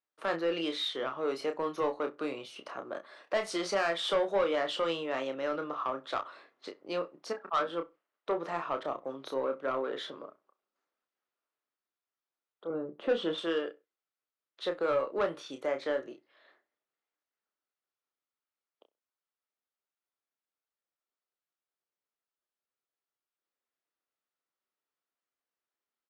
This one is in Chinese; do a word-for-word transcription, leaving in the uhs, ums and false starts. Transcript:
犯罪历史，然后有些工作会不允许他们。但其实现在收货员、收银员也没有那么好找，这因为这好像是都不太好找工作，我也不知道为什么。对，确实是这个问题在这里。